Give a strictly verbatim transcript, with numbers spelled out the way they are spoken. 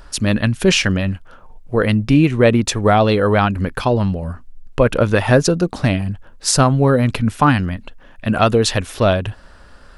men and fishermen were indeed ready to rally around McCollumore, but of the heads of the clan, some were in confinement and others had fled.